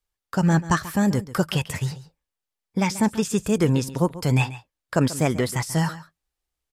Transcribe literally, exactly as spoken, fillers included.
comme un parfum de coquetterie. La simplicité de Miss Brooke tenait, comme celle de sa sœur,